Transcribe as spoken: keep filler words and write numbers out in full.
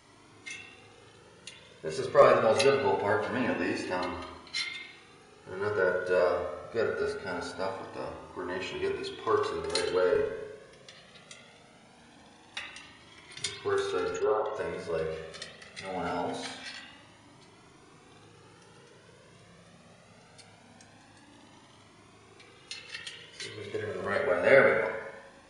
This is probably the most difficult part for me, at least. Um, I'm not that uh, good at this kind of stuff with the coordination to get these parts in the right way. Of course, I drop things like no one else. See if we can get it in the right way. There we go.